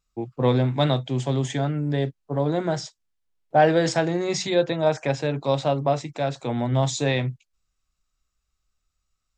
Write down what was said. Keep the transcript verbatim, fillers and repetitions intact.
problema, bueno, tu solución de problemas. Tal vez al inicio tengas que hacer cosas básicas como, no sé,